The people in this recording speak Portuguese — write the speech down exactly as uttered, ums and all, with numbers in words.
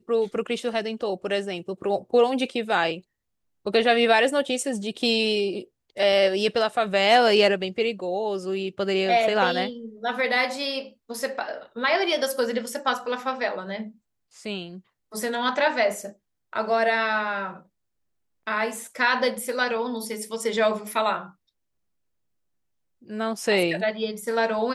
pro, pro Cristo Redentor, por exemplo? Por, por onde que vai? Porque eu já vi várias notícias de que é, ia pela favela e era bem perigoso e poderia, sei É, lá, né? tem, na verdade, você, pa- a maioria das coisas ali você passa pela favela, né? Sim. Você não atravessa. Agora, a escada de Selarón, não sei se você já ouviu falar. Não A sei. escadaria de Selarón